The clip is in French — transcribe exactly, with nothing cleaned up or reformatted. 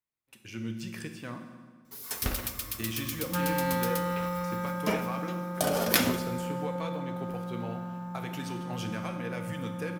Je me dis chrétien et Jésus a pris mon modèle. C'est pas tolérable que ça ne se voit pas dans mes comportements avec les autres en général, mais elle a vu notre thème.